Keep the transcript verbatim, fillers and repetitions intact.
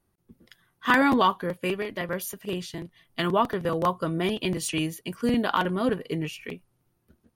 Hiram Walker favored diversification, and Walkerville welcomed many industries, including the automotive industry.